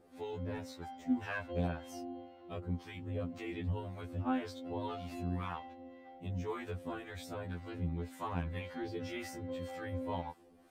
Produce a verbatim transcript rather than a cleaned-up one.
full baths with two half baths, a completely updated home with the highest quality throughout. Enjoy the finer side of living with five acres adjacent to three fall.